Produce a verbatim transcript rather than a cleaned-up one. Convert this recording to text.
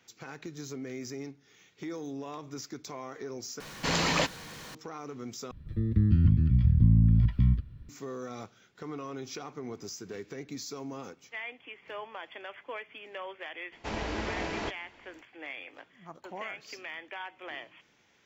This package is amazing. He'll love this guitar. It'll say proud of himself for uh, coming on and shopping with us today. Thank you so much. Thank you so much. And of course, he knows that is Randy Jackson's name. Of so course. Thank you, man. God bless.